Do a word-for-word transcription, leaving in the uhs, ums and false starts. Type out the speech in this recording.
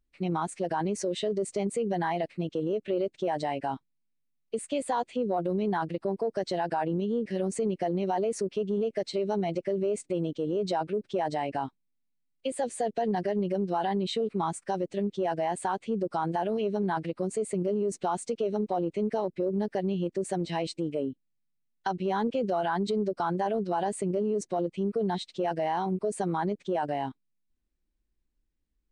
ने मास्क लगाने, social distancing बनाए रखने के लिए प्रेरित किया जाएगा। इसके साथ ही वार्डों में नागरिकों को कचरा गाड़ी में ही घरों से निकलने वाले सूखे गीले कचरे व मेडिकल वेस्ट देने के लिए जागरूक किया जाएगा। इस अवसर पर नगर निगम द्वारा निःशुल्क मास्क का वितरण किया गया। साथ ही दुकानदारों एवं नागरिकों से सिंगल यूज प्लास्टिक एवं पॉलीथीन का उपयोग न करने हेतु समझाइश दी गई। अभियान के दौरान जिन दुकानदारों द्वारा सिंगल यूज पॉलीथीन को नष्ट किया गया उनको सम्मानित किया गया।